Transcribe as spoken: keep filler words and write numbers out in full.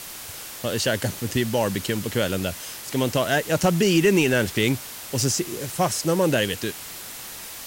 käka till barbecue på kvällen där. Ska man ta, jag tar bilen in, älskling, och så fastnar man där, vet du.